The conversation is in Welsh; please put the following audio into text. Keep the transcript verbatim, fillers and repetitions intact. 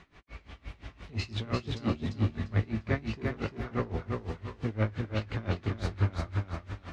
Nes i draw ti draw ti mae ugain lle ar ôl. Hyfa, hyfa, cael drws y haf.